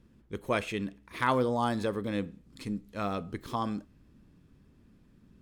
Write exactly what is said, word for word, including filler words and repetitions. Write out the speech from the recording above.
the question, how are the Lions ever going to uh, become